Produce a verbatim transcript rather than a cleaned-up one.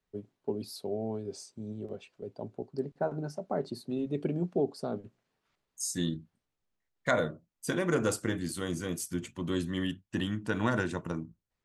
poluições, assim, eu acho que vai estar um pouco delicado nessa parte. Isso me deprimiu um pouco, sabe? Sim. Cara, você lembra das previsões antes do tipo dois mil e trinta? Não era já para